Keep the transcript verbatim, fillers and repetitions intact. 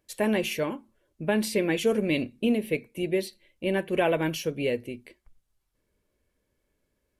No obstant això, van ser majorment inefectives en aturar l'avanç soviètic.